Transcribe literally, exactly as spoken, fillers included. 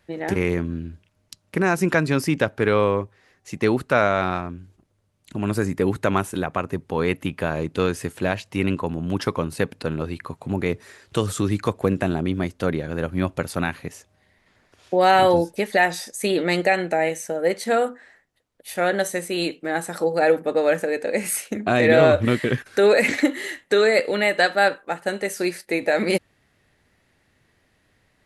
Mira. que, mm, que nada, hacen cancioncitas, pero si te gusta, como no sé, si te gusta más la parte poética y todo ese flash, tienen como mucho concepto en los discos, como que todos sus discos cuentan la misma historia, de los mismos personajes. Wow, Entonces, qué flash. Sí, me encanta eso. De hecho, yo no sé si me vas a juzgar un poco por eso que te voy a decir, ay, no, pero no creo. tuve, tuve una etapa bastante Swiftie también.